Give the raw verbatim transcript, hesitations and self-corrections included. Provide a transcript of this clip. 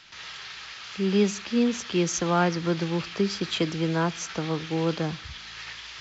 лезгинские свадьбы двух тысячи двенадцатого года